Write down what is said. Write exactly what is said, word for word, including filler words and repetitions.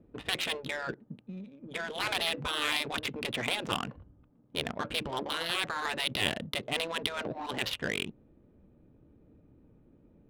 fiction, you're you're limited by what you can get your hands on. You know, are people alive or are they dead? Did anyone do an oral history?